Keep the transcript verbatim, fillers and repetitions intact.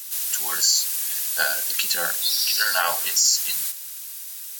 towards uh, the guitar. Guitar now is in